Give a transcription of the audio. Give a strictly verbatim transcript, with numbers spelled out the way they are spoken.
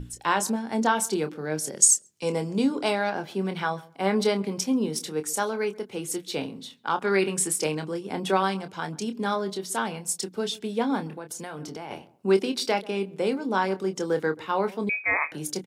asthma, and osteoporosis. In a new era of human health, Amgen continues to accelerate the pace of change, operating sustainably and drawing upon deep knowledge of science to push beyond what's known today. With each decade, they reliably deliver powerful new therapies to